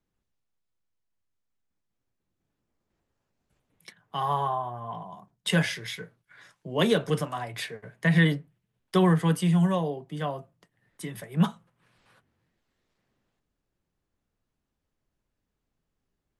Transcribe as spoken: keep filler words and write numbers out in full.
哦，确实是，我也不怎么爱吃，但是都是说鸡胸肉比较减肥嘛。